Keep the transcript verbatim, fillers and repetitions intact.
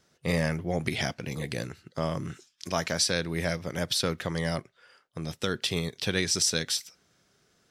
and won't be happening again. Um, like I said, we have an episode coming out on the thirteenth. Today's the sixth.